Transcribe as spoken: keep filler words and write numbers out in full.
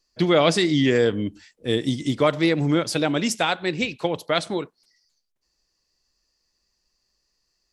Du er også i, øh, i, i godt V M-humør, så lad mig lige starte med et helt kort spørgsmål.